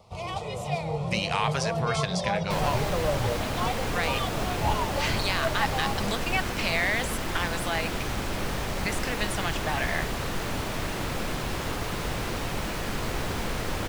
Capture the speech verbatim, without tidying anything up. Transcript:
the opposite person is going to go home. Right. Yeah, I, I'm looking at the pairs. I was like, this could have been so much better.